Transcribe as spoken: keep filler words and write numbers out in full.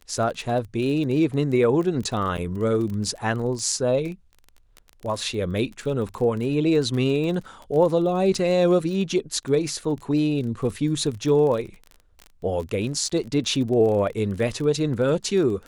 Such have been even in the olden time, Rome's annals say. Was she a matron of Cornelia's mien, or the light air of Egypt's graceful queen, profuse of joy? Or 'gainst it did she war, inveterate in virtue,